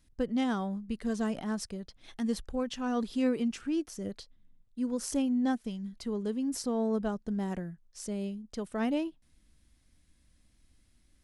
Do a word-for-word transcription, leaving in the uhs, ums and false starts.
But now, because I ask it, and this poor child here entreats it, you will say nothing to a living soul about the matter, say, till Friday?